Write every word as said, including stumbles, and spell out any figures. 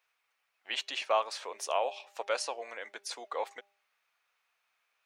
Wichtig war es für uns auch, Verbesserungen in Bezug auf